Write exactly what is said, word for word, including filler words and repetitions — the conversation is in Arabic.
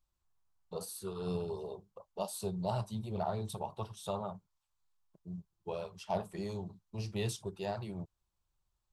بس آه، بس انها تيجي من عيل سبعتاشر سنه ومش عارف ايه ومش بيسكت يعني